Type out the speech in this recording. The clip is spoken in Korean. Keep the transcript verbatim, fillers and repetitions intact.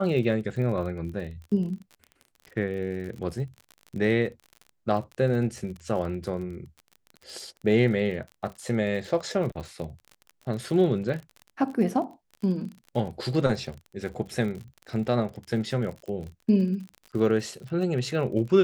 얘기하니까 생각나는 건데 응. 그 뭐지? 내 나 때는 진짜 완전 매일매일 아침에 수학 시험을 봤어. 한 스무 문제? 학교에서? 응. 어, 구구단 시험. 이제 곱셈 간단한 곱셈 시험이었고 응. 그거를 시- 선생님이 시간을 오 분을